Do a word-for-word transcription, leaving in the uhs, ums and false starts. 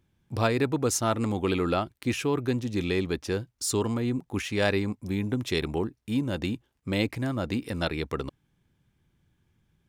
ഭൈരബ് ബസാറിന് മുകളിലുള്ള കിഷോർഗഞ്ച് ജില്ലയിൽ വച്ച് സുർമയും കുഷിയാരയും വീണ്ടും ചേരുമ്പോൾ ഈ നദി മേഘ്ന നദി എന്നറിയപ്പെടുന്നു.